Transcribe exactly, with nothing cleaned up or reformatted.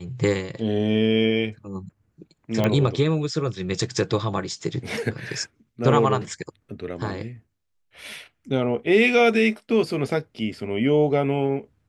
んで、ええうんその今、なるほど。ゲームオブスローンズにめちゃくちゃドハマりしてるっていう感じです。ドラなるほど。マなんですけど。ドラマはい。ね。であの、映画で行くと、そのさっき、その洋画の